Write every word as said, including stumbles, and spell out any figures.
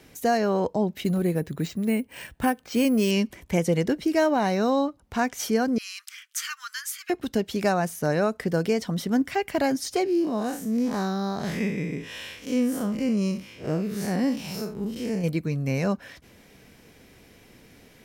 있어요. 어, 비 노래가 듣고 싶네. 박지혜님, 대전에도 비가 와요. 박시연님, 창원은 새벽부터 비가 왔어요. 그 덕에 점심은 칼칼한 수제비. 내리고 있네요.